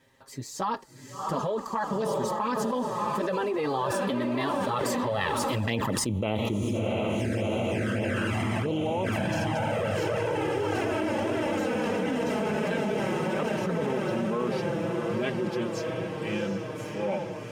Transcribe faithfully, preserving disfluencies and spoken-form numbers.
who sought to hold Karpowicz responsible for the money they lost in the Mt. Gox collapse and bankruptcy back in the law of criminal conversion, negligence, and fraud.